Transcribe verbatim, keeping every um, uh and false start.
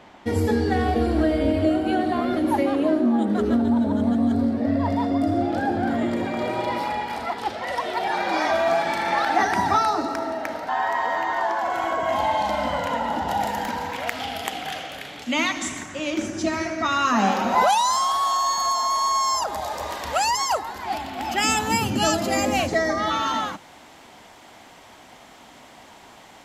Next is chair five. Woo! Woo! Charlie, go Charlie! Chair five.